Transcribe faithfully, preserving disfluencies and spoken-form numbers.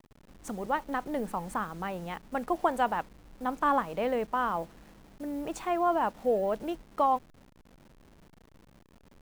สมมุติว่านับหนึ่งสองสามมาอย่างเงี้ยมันก็ควรจะแบบน้ำตาไหลได้เลยเปล่ามันไม่ใช่ว่าแบบโหนี่กอง